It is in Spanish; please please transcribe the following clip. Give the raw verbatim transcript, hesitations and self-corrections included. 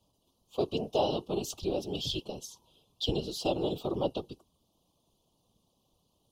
Fue pintado por escribas mexicas, quienes usaron el formato pictórico.